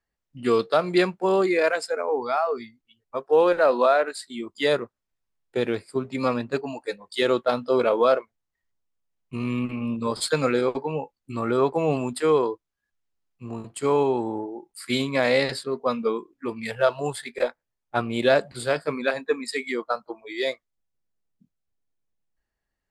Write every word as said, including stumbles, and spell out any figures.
Yo también puedo llegar a ser abogado y, y me puedo graduar si yo quiero, pero es que últimamente como que no quiero tanto graduarme. Mm, no sé, no le veo como, no le veo como mucho, mucho fin a eso cuando lo mío es la música. A mí la, tú sabes que a mí la gente me dice que yo canto muy bien.